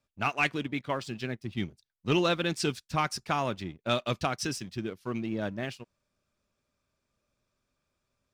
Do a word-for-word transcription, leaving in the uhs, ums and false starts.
not likely to be carcinogenic to humans. Little evidence of toxicology, uh, of toxicity to the from the uh, National